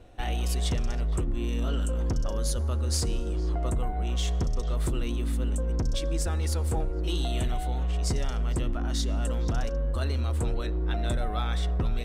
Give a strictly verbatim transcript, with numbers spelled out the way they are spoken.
I used to check man, a creepy all alone. I was up, I go see you, up, I go reach, up, I go full of you feeling me. She be sounding so phone, hey, on the phone. She say I'm my job, but I shit, I don't buy. Calling my phone, well, I'm not around. She don't make